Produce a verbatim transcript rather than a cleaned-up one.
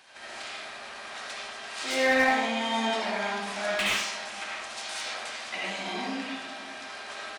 Here and around front. And